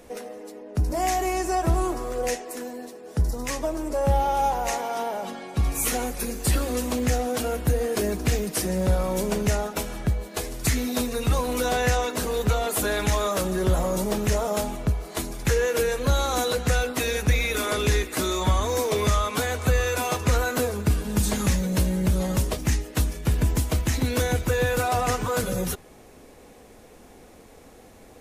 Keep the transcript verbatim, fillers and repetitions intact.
मेरी जरूरत तू बन गया, साथ छोड़ूंगा ना तेरे पीछे आऊंगा, छीन लूंगा या खुदा से मांग लाऊंगा, तेरे नाल तकदीरां लिखवाऊंगा, मैं तेरा बन जाऊंगा, मैं तेरा बन